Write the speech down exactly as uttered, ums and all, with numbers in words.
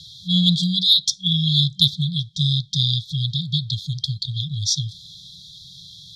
I enjoyed it. I definitely did uh, find it a bit different talking about myself.